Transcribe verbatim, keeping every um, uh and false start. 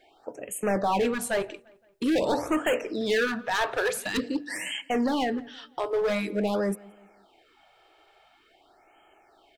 couple days. My body was like, ew, like, you're a bad person. And then on the way, when I was